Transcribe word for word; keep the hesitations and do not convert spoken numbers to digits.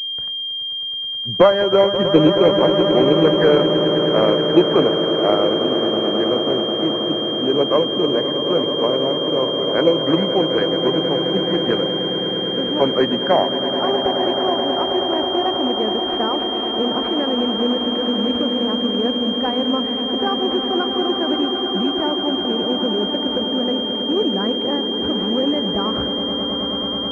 Baie dankie Benita, wat 'n wonderlike uh opening. Uh jy laat my jy laat alles so lekker klink. Baie dankie daarvoor. Hallo Bloemfontein, ek hoop dit gaan goed met julle. Vanuit die Kaap. Alles uit die Kaap. Ek het my voorreg om met jou te gestel. En as jy nou in die bloeme te doen, nie kon jy nou weer kom kuier, maar vertel ons eens vanaf voor ons oor die detail kom van die ongelooflike vertoning. Hoe lyk 'n gewone dag